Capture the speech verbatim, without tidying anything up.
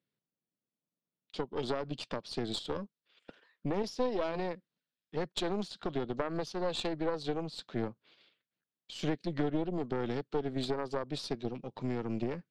Çok özel bir kitap serisi o. Neyse yani hep canım sıkılıyordu. Ben mesela şey biraz canım sıkıyor. Sürekli görüyorum ya böyle hep böyle vicdan azabı hissediyorum okumuyorum diye.